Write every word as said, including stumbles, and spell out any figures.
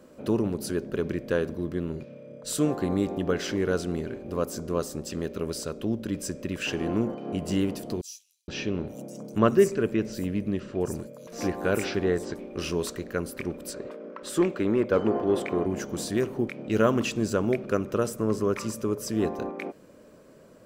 которому цвет приобретает глубину. Сумка имеет небольшие размеры – двадцать два сантиметра в высоту, тридцать три в ширину и девять в толщину. Модель трапециевидной формы, слегка расширяется жесткой конструкцией. Сумка имеет одну плоскую ручку сверху и рамочный замок контрастного золотистого цвета.